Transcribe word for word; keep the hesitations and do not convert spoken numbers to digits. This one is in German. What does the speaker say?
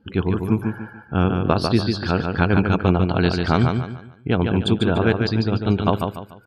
geholfen, äh, was dieses Kaliumcarbonat alles kann. Ja, und im Zuge der Arbeiten sind wir dann drauf